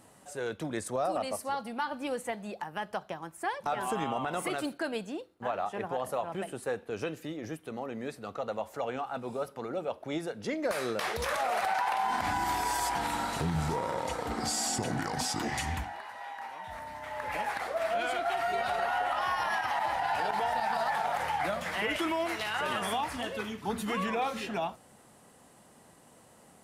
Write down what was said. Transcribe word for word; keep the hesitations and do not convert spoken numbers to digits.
Tous les soirs. Tous les soirs, du mardi au samedi à vingt heures quarante-cinq. Absolument. C'est a... une comédie. Voilà. Hein, et pour en savoir plus sur cette jeune fille, justement, le mieux, c'est encore d'avoir Florian, un beau gosse, pour le Lover Quiz. Jingle. On va s'ambiancer. Salut tout le monde. Bon, tu veux du love, je suis là.